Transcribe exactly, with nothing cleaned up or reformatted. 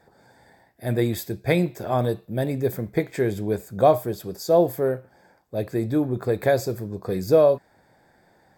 And they used to paint on it many different pictures with gophers, with sulfur, like they do with clay kesef or with clay zov.